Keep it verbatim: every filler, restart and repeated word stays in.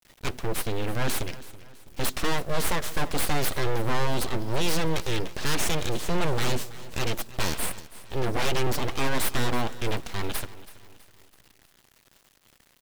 at Princeton University. His current research focuses on the roles of reason and passion in human life at its best, in the writings of Aristotle and of Thomas Aquinas.